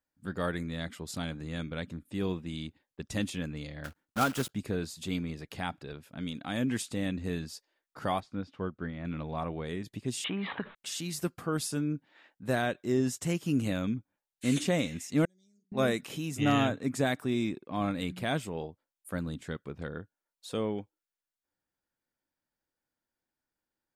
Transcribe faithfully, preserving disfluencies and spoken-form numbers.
regarding the actual sign of the end, but I can feel the the tension in the air. Not just because Jaime is a captive. I mean, I understand his crossness toward Brienne in a lot of ways because she's the she's the person that is taking him in chains. You know what I mean? Like, he's yeah. not exactly on a casual friendly trip with her. So